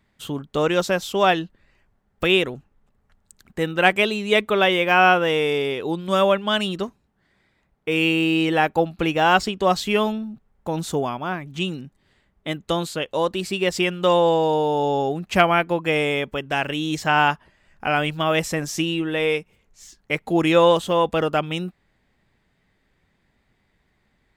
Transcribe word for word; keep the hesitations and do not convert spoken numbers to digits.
consultorio sexual, pero tendrá que lidiar con la llegada de un nuevo hermanito y la complicada situación con su mamá, Jean. Entonces Otis sigue siendo un chamaco que pues da risa, a la misma vez sensible, es curioso, pero también